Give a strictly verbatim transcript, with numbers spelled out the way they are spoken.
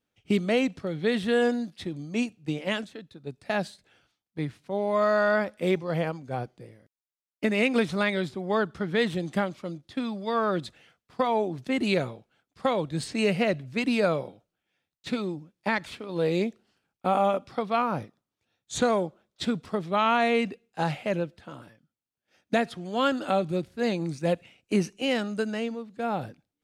He made provision to meet the answer to the test before Abraham got there. In the English language, the word provision comes from two words, pro video, pro to see ahead, video to actually uh, provide. So to provide ahead of time. That's one of the things that is in the name of God.